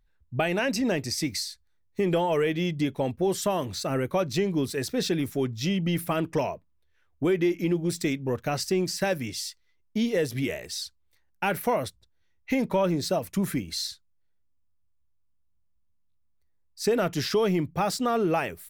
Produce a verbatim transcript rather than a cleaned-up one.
By nineteen ninety-six, he don already dey compose songs and record jingles especially for G B Fan Club, wey dey Enugu State Broadcasting Service (E S B S). At first, he call himself Two-Face, say na to show him personal life